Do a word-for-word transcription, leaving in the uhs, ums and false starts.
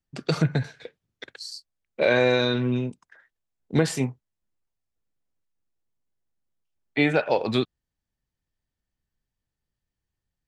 Ahm, mas sim, exa- oh, do-